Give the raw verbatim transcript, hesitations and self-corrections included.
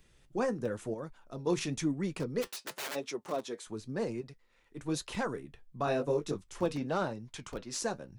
When, therefore, a motion to recommit the financial projects was made, it was carried by a vote of twenty-nine to twenty-seven.